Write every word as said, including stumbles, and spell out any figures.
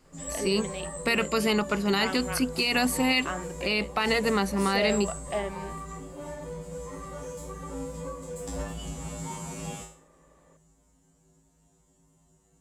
Sí, pero pues en lo personal yo sí quiero hacer eh, panes de masa madre en mi...